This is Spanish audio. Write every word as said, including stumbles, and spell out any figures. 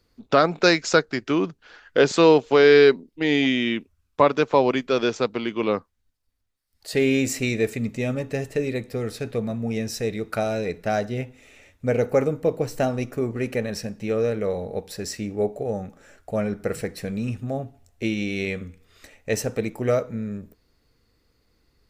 tanta exactitud. Eso fue mi parte favorita de esa película. Sí, sí, definitivamente este director se toma muy en serio cada detalle. Me recuerda un poco a Stanley Kubrick en el sentido de lo obsesivo con, con el perfeccionismo. Y esa película, mm,